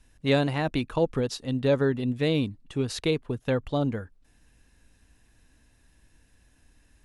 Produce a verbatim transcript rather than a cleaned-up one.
The unhappy culprits endeavored in vain to escape with their plunder.